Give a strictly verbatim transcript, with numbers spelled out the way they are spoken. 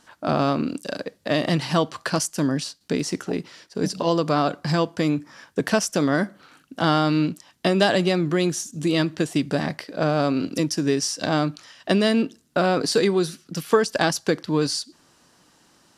um, and help customers, basically. So it's all about helping the customer. Um, and that, again, brings the empathy back um, into this. Um, and then, uh, so it was, the first aspect was